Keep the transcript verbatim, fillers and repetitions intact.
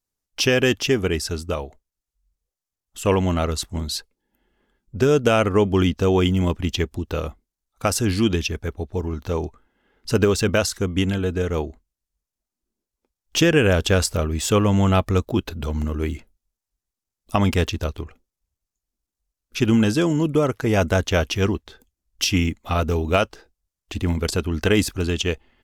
Cere ce vrei să-ți dau. Solomon a răspuns: Dă dar robului tău o inimă pricepută, ca să judece pe poporul tău, să deosebească binele de rău. Cererea aceasta lui Solomon a plăcut Domnului. Am încheiat citatul. Și Dumnezeu nu doar că i-a dat ce a cerut, ci a adăugat, citim în versetul treisprezece,